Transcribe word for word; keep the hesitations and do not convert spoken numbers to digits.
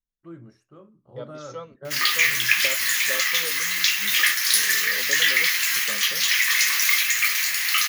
duymuştum. O Ya biz da şu an biraz şu an ders, dersten öğrendiğimiz için e, odanın eve çıktı kanka.